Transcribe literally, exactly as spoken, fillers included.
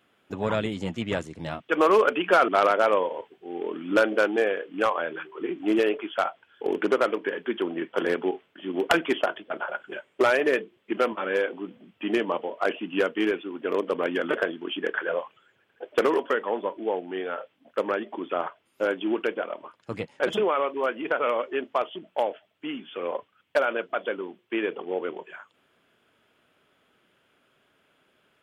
သဘောထားလေးအရင်သိပြစီခင်ဗျာကျွန်တော်တို့အဓိကလာတာကတော့ဟိုလန်ဒန်နဲ့မြောက်အိုင်လန်ကိုလေငင်းငင်းကိစ္စဟိုဒီဘက်ကလုပ်တဲ့အတွေ့အကြုံတွေဖလှယ်ဖို့ယူဖို့အဲ့ကိစ္စအဓိကလာတာခင်ဗျာလိုင်းနဲ့ဒီဘက်မှာလည်းအခုဒီနေ့မှာပေါ့ I C G ကပေးတယ်ဆိုကျွန်တော်တို့တမန်ကြီးလက်ခံယူဖို့ရှိတဲ့ခါကျတော့ကျွန်တော်တို့အဖွဲ့ခေါင်းဆောင်ဦးအောင်မင်းကတမန်ကြီးကိုစားအဲယူဖို့တက်ကြတာမှာဟုတ်ကဲ့အဲဆိုတော့သူကရေးထားတော့ in pursuit of peace ဆိုတော့အဲ့ဒါနဲ့ပတ်သက်လို့ပေးတဲ့သဘောပဲပေါ့ဗျာ